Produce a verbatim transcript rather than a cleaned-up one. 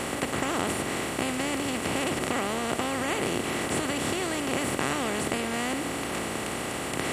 the cross. Amen. He paid for all already. So the healing is ours. Amen.